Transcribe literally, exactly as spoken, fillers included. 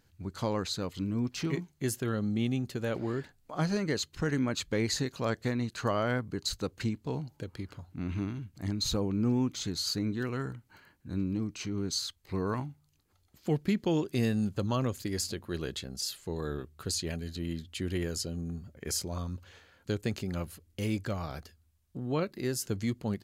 We call ourselves Nuchu. Is there a meaning to that word? I think it's pretty much basic like any tribe. It's the people. The people. Mm-hmm. And so Nuch is singular and Nuchu is plural. For people in the monotheistic religions, for Christianity, Judaism, Islam, they're thinking of a God. What is the viewpoint